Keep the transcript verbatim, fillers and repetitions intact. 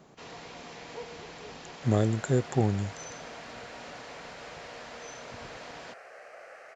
маленькая пони